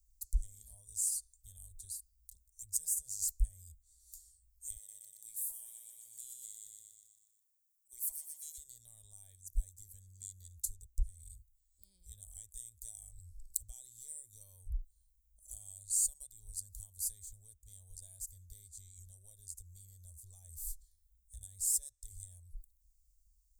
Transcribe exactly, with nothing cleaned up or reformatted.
pain, all this, you know, just existence is pain. And we find meaning, we find meaning in our lives by giving meaning to the pain. Mm. You know, I think um, about a year ago, uh, somebody was in conversation with me and was asking Deji, you know, what is the meaning of life? And I said to him,